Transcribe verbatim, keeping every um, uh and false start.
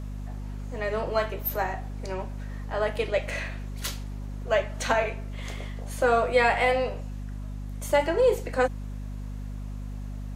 and I don't like it flat, you know. I like it like like tight. So yeah, and secondly it's because